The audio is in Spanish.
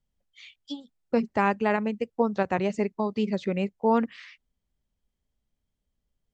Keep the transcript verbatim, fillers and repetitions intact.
Y pues está claramente contratar y hacer cotizaciones con